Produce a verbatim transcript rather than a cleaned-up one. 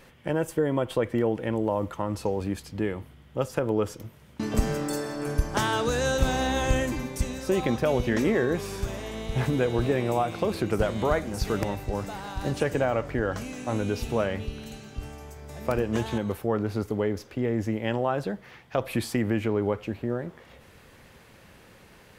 And that's very much like the old analog consoles used to do. Let's have a listen. I will learn to so you can tell with your ears that we're getting a lot closer to that brightness we're going for. And check it out up here on the display. If I didn't mention it before, this is the Waves P A Z Analyzer. Helps you see visually what you're hearing.